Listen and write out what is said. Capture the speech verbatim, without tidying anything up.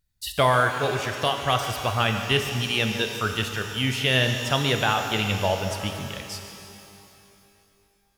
start? What was your thought process behind this medium for distribution? Tell me about getting involved in speaking gigs.